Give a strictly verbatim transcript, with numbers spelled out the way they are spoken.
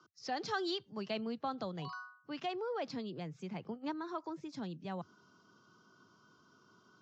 想創業，會計妹幫到你。會計妹為創業人士提供一蚊開公司創業優惠。